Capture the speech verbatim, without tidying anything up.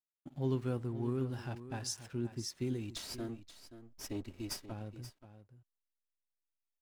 All over the world have passed through this village, son, said his father.